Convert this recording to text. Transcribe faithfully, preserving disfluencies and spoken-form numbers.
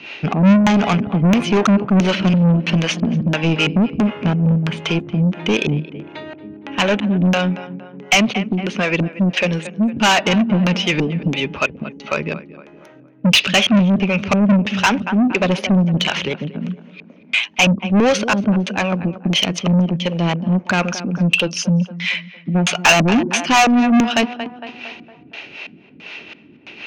Online- und Provinzjugendkurse findest du unter w w w punkt norduniversität punkt d e. Hallo Tante, endlich ist es mal wieder für eine super informative Interview-Podcast-Folge. Wir sprechen in der heutigen Folge mit Franzi über das Thema Mutterpflegerin. Ein großartiges Angebot für dich als Mama, dich in deinen Aufgaben zu unterstützen, was allerdings teilweise noch ein